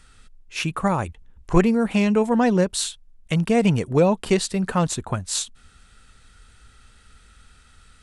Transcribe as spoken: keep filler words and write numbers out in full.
she cried, putting her hand over my lips and getting it well kissed in consequence.